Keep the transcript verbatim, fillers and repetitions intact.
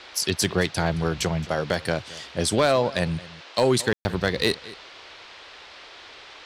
it's, it's a great time. We're joined by Rebecca as well, and always great to have Rebecca. It,